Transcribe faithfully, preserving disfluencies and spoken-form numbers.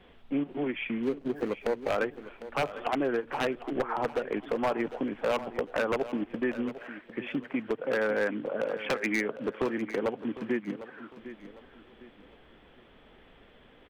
in uu heshiiyo wixii la soo saaray taas macnaheedu tahay waxa hadda ay Soomaaliya kun iyo sagaal boqol laba kun iyo sideed heshiiskii sharciga petroleumka laba kun iyo sideed